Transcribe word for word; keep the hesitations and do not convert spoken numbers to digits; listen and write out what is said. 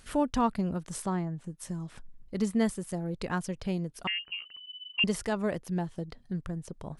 Before talking of the science itself, it is necessary to ascertain its origin and discover its method and principle.